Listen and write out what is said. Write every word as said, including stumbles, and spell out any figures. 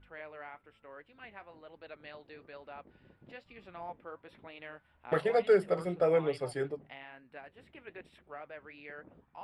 trailer after storage. You might have a little bit of mildew build up. Just use an all-purpose cleaner. Uh, Imagínate estar sentado en los asientos. And uh, just give it a good scrub every year.